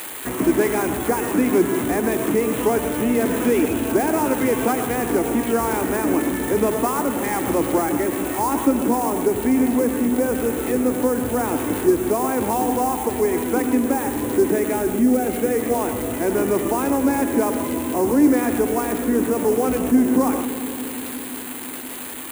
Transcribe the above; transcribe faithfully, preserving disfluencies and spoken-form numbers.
to take on Scott Stevens and that King Crush G M C. That ought to be a tight matchup. Keep your eye on that one. In the bottom half of the bracket, Awesome Kong defeated Whiskey Business in the first round. You saw him hauled off, but we expect him back to take on U S A one. And then the final matchup, a rematch of last year's number one and two truck.